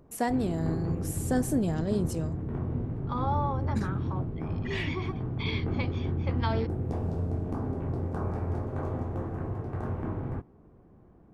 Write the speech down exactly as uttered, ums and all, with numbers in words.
三年三四年了已经。哦，那蛮好的老